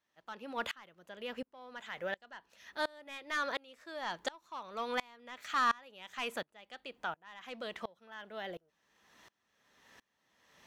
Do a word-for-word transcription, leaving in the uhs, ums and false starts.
แต่ตอนที่โมถ่ายเดี๋ยวโมจะเรียกพี่โป้มาถ่ายด้วยแล้วก็แบบเออแนะนำอันนี้คือแบบเจ้าของโรงแรมนะคะอะไรเงี้ยใครสนใจก็ติดต่อได้แล้วให้เบอร์โทรข้างล่างด้วยอะไร